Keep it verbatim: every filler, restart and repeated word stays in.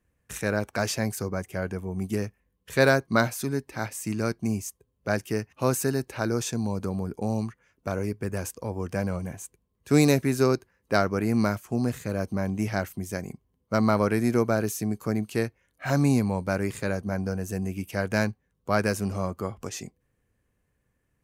خرد قشنگ صحبت کرده و میگه خرد محصول تحصیلات نیست، بلکه حاصل تلاش مادام العمر برای به دست آوردن آن است. تو این اپیزود درباره مفهوم خردمندی حرف میزنیم و مواردی رو بررسی میکنیم که همه ما برای خردمندانه زندگی کردن باید از اونها آگاه باشیم.